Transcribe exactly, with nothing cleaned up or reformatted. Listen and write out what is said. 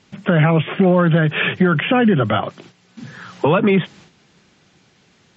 the House floor that you're excited about? Well, let me